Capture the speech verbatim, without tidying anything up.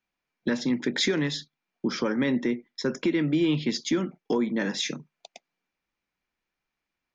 Las infecciones, usualmente, se adquieren vía ingestión o inhalación.